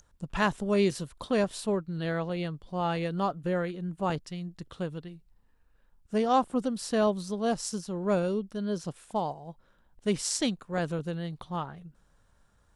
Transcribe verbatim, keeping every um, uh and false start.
The pathways of cliffs ordinarily imply a not very inviting declivity. They offer themselves less as a road than as a fall. They sink rather than incline.